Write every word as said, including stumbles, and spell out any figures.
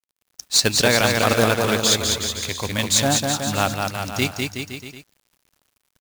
centra gran part de la col·lecció, que comença amb l'art antic